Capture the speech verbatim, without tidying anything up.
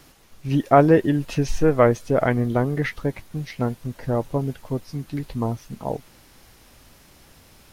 Wie alle Iltisse weist er einen langgestreckten, schlanken Körper mit kurzen Gliedmaßen auf.